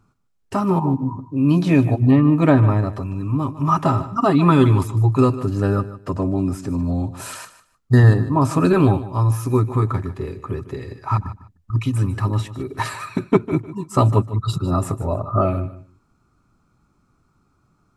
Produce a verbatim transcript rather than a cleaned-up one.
たのにじゅうごねんぐらい前だったんで、まあ、まだ、まだ今よりも素朴だった時代だったと思うんですけども、で、まあ、それでも、あの、すごい声かけてくれて、はい。飽きずに楽しく散歩できましたね、あそこは。はい。